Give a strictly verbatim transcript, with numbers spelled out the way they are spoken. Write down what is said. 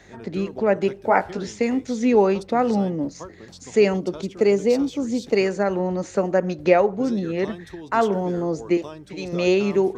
matrícula de quatrocentos e oito alunos, sendo que trezentos e três alunos são da Miguel Burnier, alunos de primeiro